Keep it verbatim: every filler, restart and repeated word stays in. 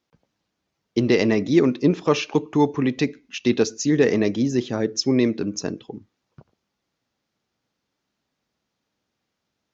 In der Energie- und Infrastrukturpolitik steht das Ziel der Energiesicherheit zunehmend im Zentrum.